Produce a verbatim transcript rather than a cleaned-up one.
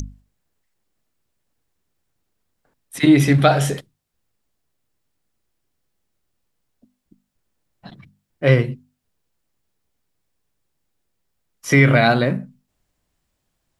Sí, sí, pasa. Ey, sí, real, ¿eh?